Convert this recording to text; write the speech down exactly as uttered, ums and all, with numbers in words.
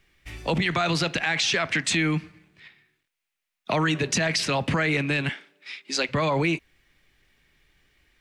Open your Bibles up to Acts chapter two. I'll read the text and I'll pray, and then he's like, bro, are we...